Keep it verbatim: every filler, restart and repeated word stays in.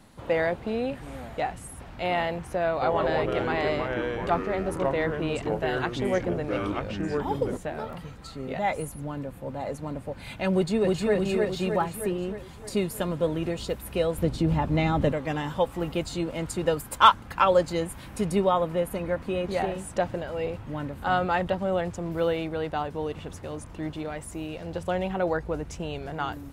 Therapy, yes. And so I want to get my doctorate in physical therapy and then actually work in the N I C U. Oh, so, yes. That is wonderful. That is wonderful. And would you attribute G Y C to some of the leadership skills that you have now that are going to hopefully get you into those top colleges to do all of this in your PhD? Yes, definitely. Wonderful. Um, I've definitely learned some really, really valuable leadership skills through G Y C and just learning how to work with a team and not